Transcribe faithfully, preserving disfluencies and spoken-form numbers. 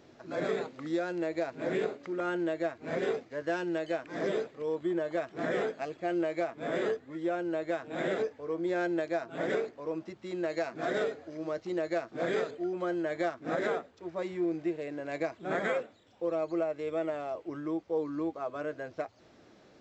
Guyyaan nagaa, tulaan nagaa, gadaan nagaa, roobi nagaa, halkan nagaa, guyyaan nagaa, oromiyaan nagaa, oromtittiin nagaa, uumati nagaa, uuman nagaa, cufayyuun diheenna nagaa. Ora bulaa deebana ulluuq ulluuq abara dansa.